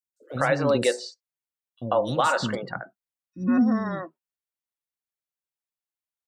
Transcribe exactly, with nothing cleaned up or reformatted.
surprisingly gets a lot of screen time. Mm-hmm.